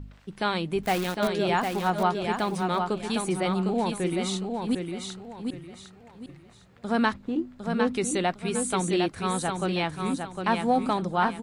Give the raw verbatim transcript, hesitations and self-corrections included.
Quelqu'un est détaillant Ikea pour avoir prétendument copié ces animaux en peluche. Oui. Remarquez, remarquez que cela puisse sembler étrange à première vue. Avouons qu'en droit,